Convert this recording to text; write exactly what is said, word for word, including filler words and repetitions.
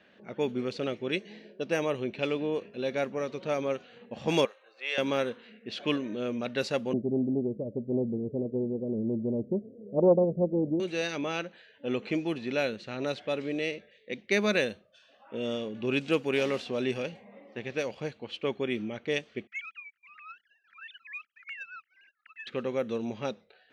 আকৌ বিবেচনা কৰি যাতে আমাৰ সংখ্যালঘু এলেকাৰ পৰা তথা আমাৰ অসমৰ যি আমাৰ স্কুল মাদ্ৰাসা বন্ধ কৰিম বুলি কৈছে আকৌ পুনৰ বিবেচনা কৰিবৰ কাৰণে অনুৰোধ জনাইছোঁ। আৰু এটা কথা কৈ দিওঁ যে আমাৰ লখিমপুৰ জিলাৰ শাহনাজ পাৰভিনে একেবাৰে দৰিদ্ৰ পৰিয়ালৰ ছোৱালী হয়। তেখেতে অশেষ কষ্ট কৰি মাকে টকাৰ দৰমহাত